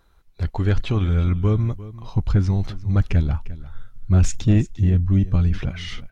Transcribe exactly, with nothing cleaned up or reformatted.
La couverture de l'album représente Makala, masqué et ébloui par les flashs.